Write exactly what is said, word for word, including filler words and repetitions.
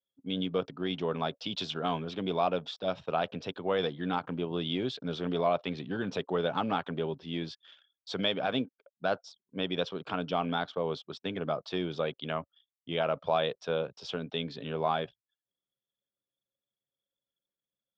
me and you both agree, Jordan, like teach as your own. There's going to be a lot of stuff that I can take away that you're not going to be able to use. And there's going to be a lot of things that you're going to take away that I'm not going to be able to use. So maybe, I think that's, maybe that's what kind of John Maxwell was, was thinking about too, is like, you know, you got to apply it to, to certain things in your life.